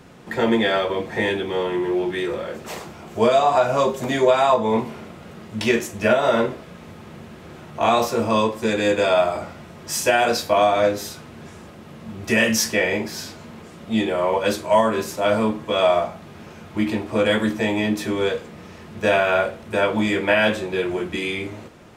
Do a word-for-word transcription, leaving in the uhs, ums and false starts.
coming album, Pandemonium, will be like? Well, I hope the new album gets done. I also hope that it uh, satisfies Dead Skanks, you know, as artists. I hope uh, we can put everything into it that that we imagined it would be.